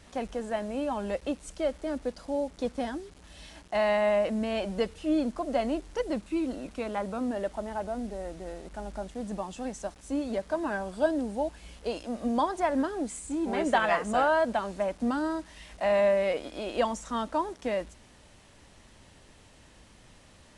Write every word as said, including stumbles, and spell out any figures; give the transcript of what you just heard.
quelques années, on l'a étiqueté un peu trop quétaine. Euh, mais depuis une couple d'années, peut-être depuis que l'album, le premier album de, de Quand le country dit bonjour est sorti, il y a comme un renouveau. Et mondialement aussi, oui, même dans vrai, la ça. mode, dans le vêtement. Euh, et, et on se rend compte que